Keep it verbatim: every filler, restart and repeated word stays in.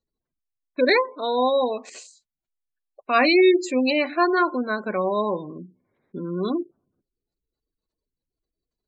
그래? 어. 과일 중에 하나구나 그럼. 음.